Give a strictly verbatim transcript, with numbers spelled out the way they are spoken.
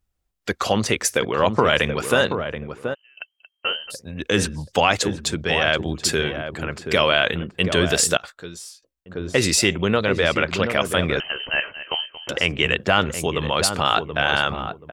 the context that the we're context operating that within. We're operating within. is vital to be able to kind of go out and, and do this stuff. Because, as you said, we're not going to be able to click our fingers and get it done for the most part. Um,